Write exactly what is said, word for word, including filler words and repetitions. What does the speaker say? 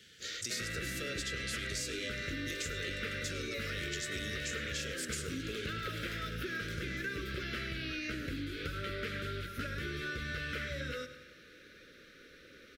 This is the first chance for you to see, literally, turn the page as we literally shift from blue.